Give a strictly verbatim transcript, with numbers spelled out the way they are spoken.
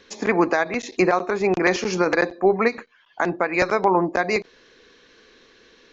tributaris i d'altres ingressos de dret públic en període voluntari.